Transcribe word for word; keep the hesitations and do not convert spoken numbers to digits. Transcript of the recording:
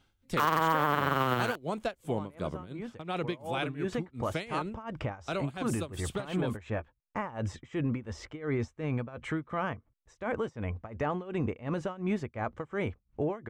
I don't want that form of government. I'm not a big Vladimir Putin fan. Podcasts I don't have some with your special Prime membership. Ads shouldn't be the scariest thing about true crime. Start listening by downloading the Amazon Music app for free, or go